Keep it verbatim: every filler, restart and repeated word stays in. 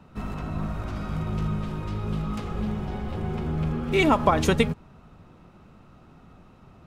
Ih, rapaz, a gente vai ter que...